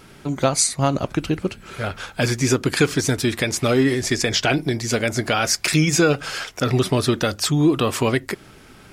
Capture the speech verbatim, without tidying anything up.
im Glashahn abgedreht wird? Ja, also dieser Begriff ist natürlich ganz neu, ist jetzt entstanden in dieser ganzen Gaskrise. Das muss man so dazu oder vorweg